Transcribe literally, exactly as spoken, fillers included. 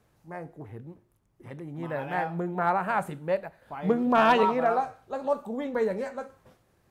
แม่งกูเห็นเห็นอย่างนี้เลยแม่งมึงมาละห้าสิบเมตรมึงมาอย่างนี้แล้วแล้วรถกูวิ่งไปอย่างเงี้ยแล้ว